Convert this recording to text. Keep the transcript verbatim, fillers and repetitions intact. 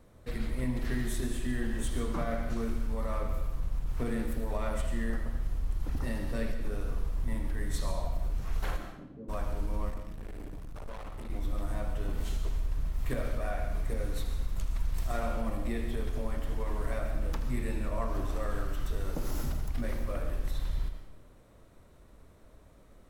Increase this year, just go back with what I've put in for last year and take the increase off. I feel like we're going to, people's going to have to cut back because I don't want to get to a point to where we're having to get into our reserves to make budgets.